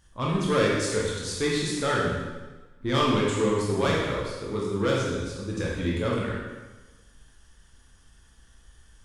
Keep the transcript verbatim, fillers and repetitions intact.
On his right stretched a spacious garden, beyond which rose the White House that was the residence of the deputy governor.